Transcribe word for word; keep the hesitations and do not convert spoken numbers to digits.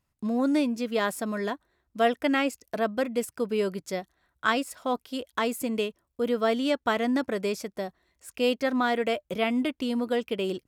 മൂന്ന് ഇഞ്ച് വ്യാസമുള്ള vulcanised rubber disk ഉപയോഗിച്ച് ഐസ് ഹോക്കി ഐസിന്റെ ഒരു വലിയ പരന്ന പ്രദേശത്ത് സ്കേറ്റർമാരുടെ രണ്ട് ടീമുകൾക്കിടയിൽ